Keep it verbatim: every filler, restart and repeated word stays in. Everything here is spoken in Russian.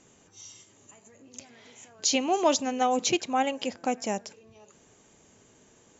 чему можно научить маленьких котят